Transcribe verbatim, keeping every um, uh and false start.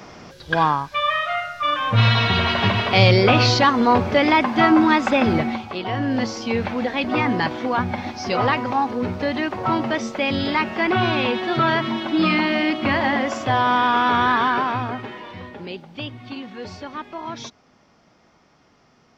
trois. Elle est charmante, la demoiselle, et le monsieur voudrait bien, ma foi, sur la grande route de Compostelle, la connaître mieux que ça. Mais dès qu'il veut se rapprocher...